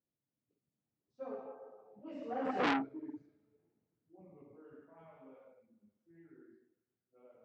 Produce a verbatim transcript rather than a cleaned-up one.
So, this lesson is one of the very final lessons in the series that